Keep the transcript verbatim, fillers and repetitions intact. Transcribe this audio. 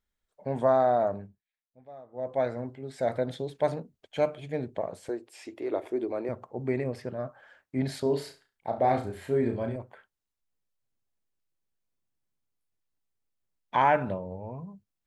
On va, on va avoir par exemple certaines sauces. Par exemple, tu vois, je viens de par- citer la feuille de manioc. Au Bénin aussi, on a une sauce à base de feuilles de manioc. Ah non.